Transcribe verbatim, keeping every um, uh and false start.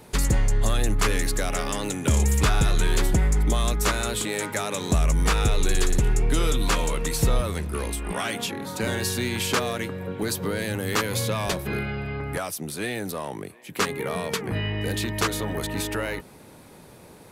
Hunting pigs, got her on the no-fly list. Small town, she ain't got a lot of mileage. Good Lord, these southern girls righteous. Tennessee shawty, whisper in her ear softly. Got some zins on me, she can't get off me. Then she took some whiskey straight.